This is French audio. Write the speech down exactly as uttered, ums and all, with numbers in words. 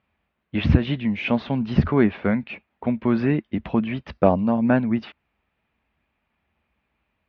Il s'agit d'une chanson disco et funk, composée et produite par Norman Whitfield.